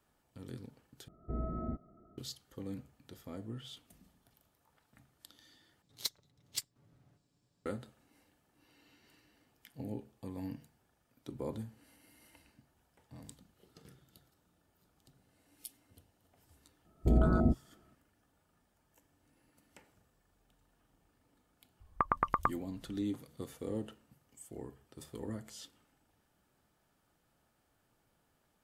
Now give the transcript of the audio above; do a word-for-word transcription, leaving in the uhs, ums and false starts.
a little to just pulling the fibers. Thread all along the body and get it off. You want to leave a third for the thorax.